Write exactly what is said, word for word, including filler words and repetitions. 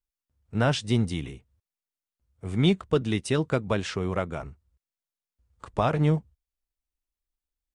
Наш Дендилий вмиг подлетел, как большой ураган, к парню,